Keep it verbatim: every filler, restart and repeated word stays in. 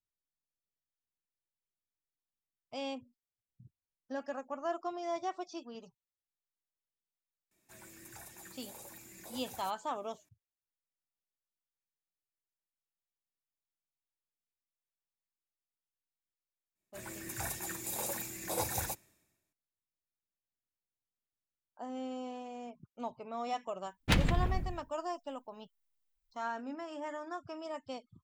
Eh, lo que recuerdo haber comido allá fue chigüire, sí, y estaba sabroso. Pues sí. Eh, no, que me voy a acordar. Yo solamente me acuerdo de que lo comí. O sea, a mí me dijeron, no, que mira, que